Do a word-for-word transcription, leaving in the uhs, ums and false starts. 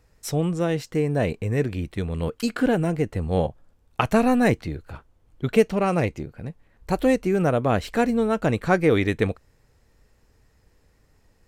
存在していないエネルギーというものをいくら投げても当たらないというか、受け取らないというかね。例えて言うならば、光の中に影を入れても